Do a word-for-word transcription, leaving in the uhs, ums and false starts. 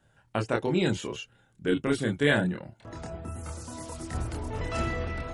hasta comienzos del presente año.